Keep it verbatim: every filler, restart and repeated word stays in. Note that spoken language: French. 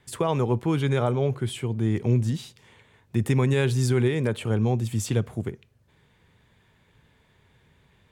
L'histoire ne repose généralement que sur des on-dit, des témoignages isolés et naturellement difficiles à prouver.